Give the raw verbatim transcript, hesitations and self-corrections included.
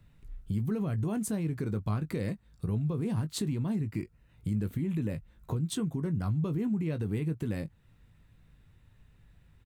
இவ்வளவு அட்வான்ஸ் ஆயிருக்கிறத பார்க்க ரொம்பவே ஆச்சரியமா இருக்கு. இந்த ஃபீல்டுல கொஞ்சம் கூட நம்பவே முடியாத வேகத்துல